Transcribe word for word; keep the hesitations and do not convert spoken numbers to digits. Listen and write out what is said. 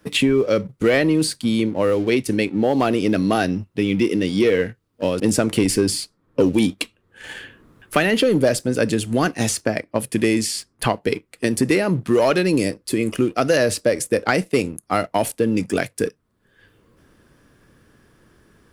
you a brand new scheme or a way to make more money in a month than you did in a year, or in some cases, a week. Financial investments are just one aspect of today's topic, and today I'm broadening it to include other aspects that I think are often neglected.